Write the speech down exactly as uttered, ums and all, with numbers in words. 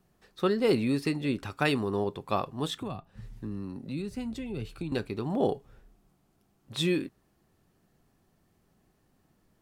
それで優先順位高いものとか、もしくは、うん、優先順位は低いんだけどもじゅう